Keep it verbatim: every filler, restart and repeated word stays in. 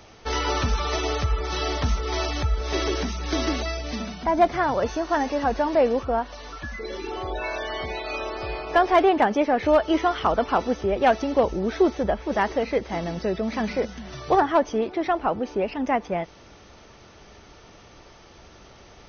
大家看我新换的这套装备如何？刚才店长介绍说，一双好的跑步鞋要经过无数次的复杂测试才能最终上市。我很好奇，这双跑步鞋上架前